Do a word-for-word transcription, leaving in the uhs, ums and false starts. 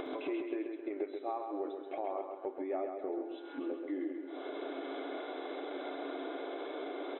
located in the southwest part of the Altos Lagoon.